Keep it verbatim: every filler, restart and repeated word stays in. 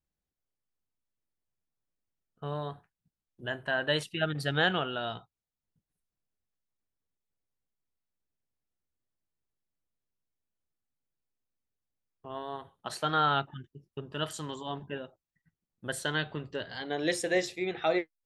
اه، ده انت دايس فيها من زمان ولا؟ اه، اصل انا كنت كنت نفس النظام كده. بس انا كنت انا لسه دايس فيه من حوالي